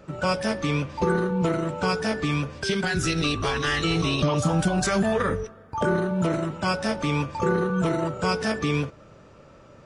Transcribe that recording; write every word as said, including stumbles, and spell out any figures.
Patapim, brr brr patapim, scimpanzini bananini, chong chong chong sahur. Brr brr patapim, brr brr patapim.